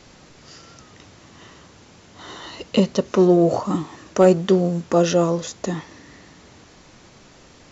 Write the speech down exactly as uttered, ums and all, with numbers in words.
это плохо пойду пожалуйста